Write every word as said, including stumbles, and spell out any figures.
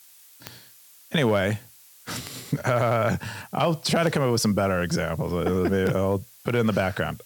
Anyway, uh, I'll try to come up with some better examples. I'll put it in the background.